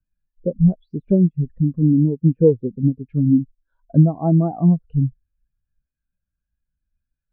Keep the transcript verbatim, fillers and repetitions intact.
that perhaps the stranger had come from the northern shores of the Mediterranean, and that I might ask him.